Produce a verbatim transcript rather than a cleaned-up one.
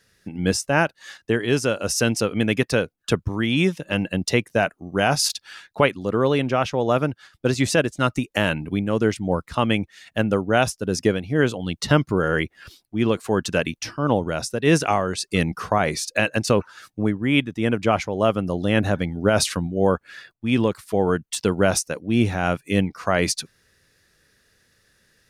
miss that. There is a, a sense of, I mean, they get to to breathe and and take that rest quite literally in Joshua eleven. But as you said, it's not the end. We know there's more coming, and the rest that is given here is only temporary. We look forward to that eternal rest that is ours in Christ. And, and so when we read at the end of Joshua eleven, the land having rest from war, we look forward to the rest that we have in Christ